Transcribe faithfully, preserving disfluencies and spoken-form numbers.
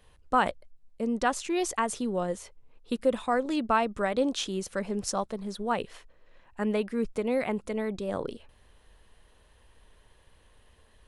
But, industrious as he was, he could hardly buy bread and cheese for himself and his wife, and they grew thinner and thinner daily.